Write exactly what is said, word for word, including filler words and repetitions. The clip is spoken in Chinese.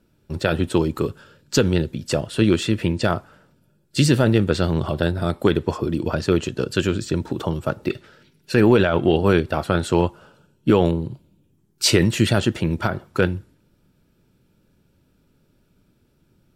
价去做一个正面的比较，所以有些评价即使饭店本身很好，但是它贵的不合理，我还是会觉得这就是一间普通的饭店。所以未来我会打算说用钱去下去评判，跟